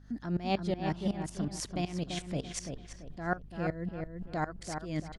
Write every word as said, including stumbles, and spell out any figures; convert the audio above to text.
Imagine a handsome Spanish face, dark-haired, dark-skinned,